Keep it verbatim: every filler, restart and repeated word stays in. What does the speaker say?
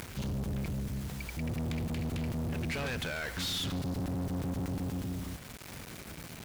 and giant axe.